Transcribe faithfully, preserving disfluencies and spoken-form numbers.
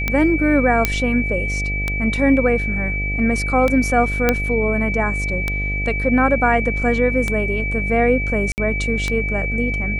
Then grew Ralph shamefaced, and turned away from her, and miscalled himself for a fool and a dastard, that could not abide the pleasure of his lady at the very place whereto she had let lead him.